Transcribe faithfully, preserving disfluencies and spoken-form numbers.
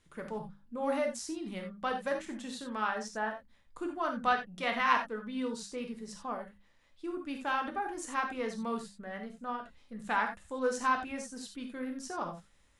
cripple, nor had seen him, but ventured to surmise that, could one but get at the real state of his heart, he would be found about as happy as most men, if not, in fact, full as happy as the speaker himself.